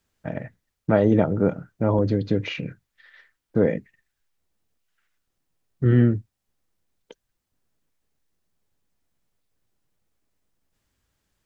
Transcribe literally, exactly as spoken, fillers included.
哎，买一两个，然后就就吃。对，嗯，